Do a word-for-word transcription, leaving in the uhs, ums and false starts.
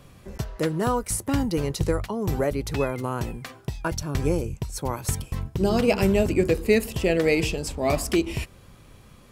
They're now expanding into their own ready-to-wear line, Atelier Swarovski. Nadia, I know that you're the fifth generation Swarovski.